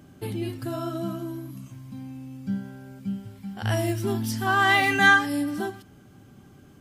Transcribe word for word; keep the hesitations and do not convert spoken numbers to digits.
Where did you go? I've looked high and I've looked